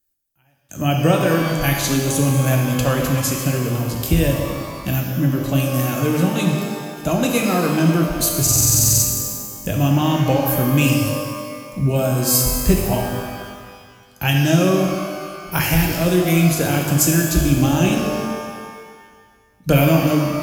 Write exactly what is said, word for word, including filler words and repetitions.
My brother actually was the one who had an Atari twenty-six hundred when I was a kid, and I remember playing that. There was only, the only game I remember specific, that my mom bought for me was Pitfall. I know I had other games that I considered to be mine, but I don't know